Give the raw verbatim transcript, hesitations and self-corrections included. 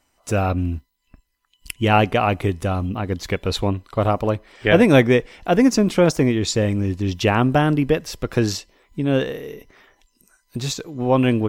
um, yeah, I, I could um, I could skip this one quite happily. Yeah. I think like the, I think it's interesting that you're saying that there's jam bandy bits because, you know, just wondering